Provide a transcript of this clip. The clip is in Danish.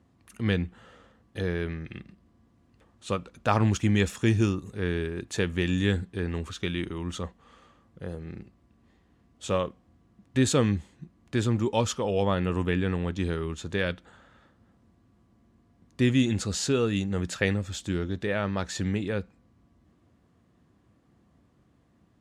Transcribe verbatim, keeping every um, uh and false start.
Men øh, så der har du måske mere frihed øh, til at vælge øh, nogle forskellige øvelser. Øh, så det som, det, som du også skal overveje, når du vælger nogle af de her øvelser, det er, at det vi er interesseret i, når vi træner for styrke, det er at maksimere